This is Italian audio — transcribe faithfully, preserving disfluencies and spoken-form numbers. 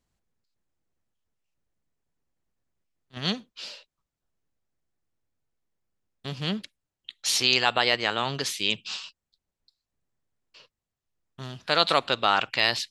Mm? Mhm. Sì, la Baia di Along, sì. Mm, però troppe barche, eh.